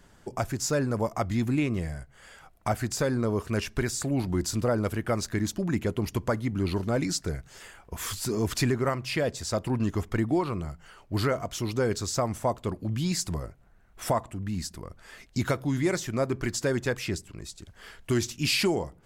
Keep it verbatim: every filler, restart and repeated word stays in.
Официального объявления официального, значит, пресс-службы Центральноафриканской Республики о том, что погибли журналисты, в, в телеграм-чате сотрудников Пригожина уже обсуждается сам фактор убийства, факт убийства, и какую версию надо представить общественности. То есть еще